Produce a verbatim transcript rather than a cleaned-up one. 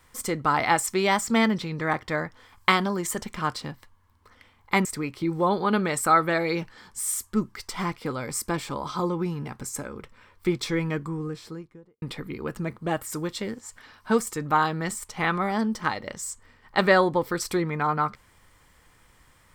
hosted by S V S Managing Director Annalisa Tkachev. And next week, you won't want to miss our very spooktacular special Halloween episode, featuring a ghoulishly good interview with Macbeth's witches, hosted by Miss Tamara and Titus, available for streaming on October.